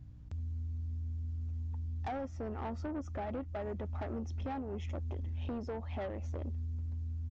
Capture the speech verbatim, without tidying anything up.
Ellison also was guided by the department's piano instructor, Hazel Harrison.